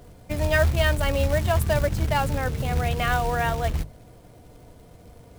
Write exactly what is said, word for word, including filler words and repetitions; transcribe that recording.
Using R P Ms, I mean, we're just over two thousand R P M right now. We're at like